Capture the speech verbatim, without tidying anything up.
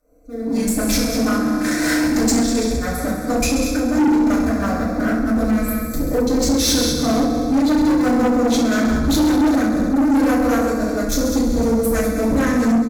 Jest to przyczyna do ciężkiej pracy. To wszystko będzie trochę należne, natomiast uczę się szybko, nie że to było źle, że to nie tak, mówię lat razy, że wszystkich, którzy zostali dobrani,